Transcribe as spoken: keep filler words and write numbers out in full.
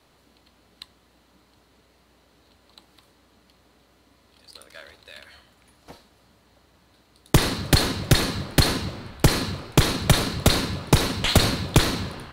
There's another guy right there.